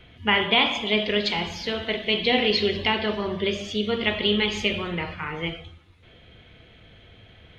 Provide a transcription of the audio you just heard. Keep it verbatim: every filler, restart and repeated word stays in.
Valdés retrocesso per peggior risultato complessivo tra prima e seconda fase.